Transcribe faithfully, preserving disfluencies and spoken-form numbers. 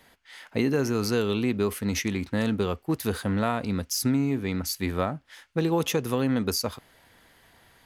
הידע הזה עוזר לי באופן אישי להתנהל ברכות וחמלה עם עצמי ועם הסביבה, ולראות שהדברים הם בסך